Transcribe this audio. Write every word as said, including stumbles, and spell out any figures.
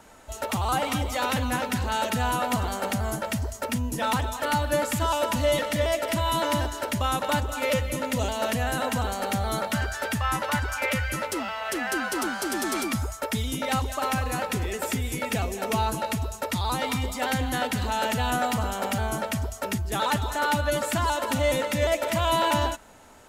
आई जाना घरवा जाता वे सभे देखा बाबा के दुआरवा बाबा के दुआरवा पिया परदेसी रउआ आई जाना घरवा जाता वे सभे देखा